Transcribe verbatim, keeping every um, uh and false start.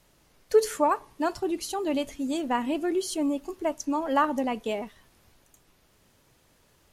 Toutefois, l'introduction de l'étrier va révolutionner complètement l'art de la guerre.